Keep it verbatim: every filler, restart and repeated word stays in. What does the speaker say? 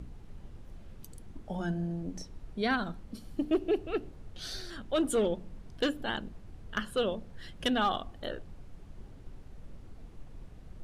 Und ja. Und so. Bis dann. Ach so, genau.